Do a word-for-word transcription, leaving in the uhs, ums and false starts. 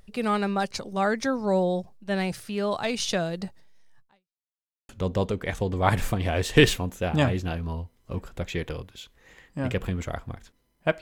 taken on a much larger role than I feel I should. Dat dat ook echt wel de waarde van je huis is. Want ja, ja. hij is nou eenmaal ook getaxeerd. Dus ja. ik heb geen bezwaar gemaakt. Heb